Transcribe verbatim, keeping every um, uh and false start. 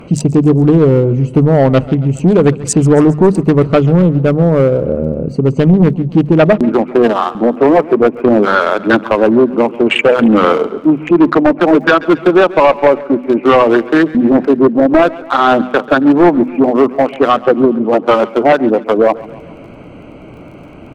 qui s'était déroulé euh, justement en Afrique du Sud avec ces joueurs locaux. C'était votre adjoint évidemment, euh, Sébastien Migne, qui, qui était là-bas. Ils ont fait un bon tournoi. Sébastien a bien travaillé dans ce chaîne. Euh, ici, les commentaires ont été un peu sévères par rapport à ce que ces joueurs avaient fait. Ils ont fait des bons matchs à un certain niveau, mais si on veut franchir un palier au niveau international, il va falloir